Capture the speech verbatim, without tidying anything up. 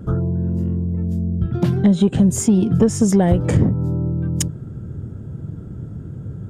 As you can see, this is like